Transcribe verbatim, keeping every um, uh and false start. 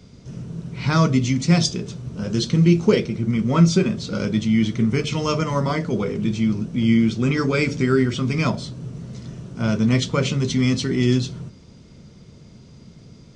How did you test it? Uh, this can be quick. It can be one sentence. Uh, did you use a conventional oven or a microwave? Did you use linear wave theory or something else? Uh, the next question that you answer is,